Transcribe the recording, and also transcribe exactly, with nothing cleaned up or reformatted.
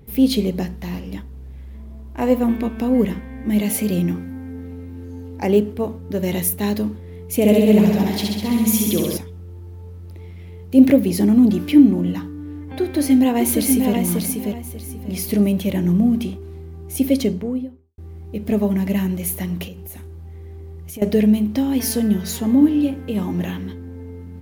difficile battaglia. Aveva un po' paura, ma era sereno. Aleppo, dove era stato, si era rivelata una città insidiosa. D'improvviso non udì più nulla. Tutto sembrava Tutto essersi sembrava fermato. Gli strumenti erano muti, si fece buio e provò una grande stanchezza. Si addormentò e sognò sua moglie e Omran.